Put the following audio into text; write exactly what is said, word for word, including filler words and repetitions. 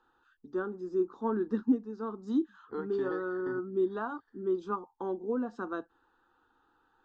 le dernier des écrans, le dernier des ordis. Ok. Mais, euh, mais là, mais genre, en gros, là, ça va